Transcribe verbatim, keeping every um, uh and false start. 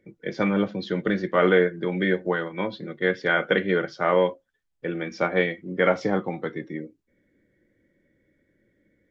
esa no es la función principal de, de un videojuego, ¿no? Sino que se ha tergiversado el mensaje gracias al competitivo.